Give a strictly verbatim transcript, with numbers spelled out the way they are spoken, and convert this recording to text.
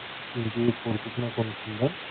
Kimseyi korkutma konusunda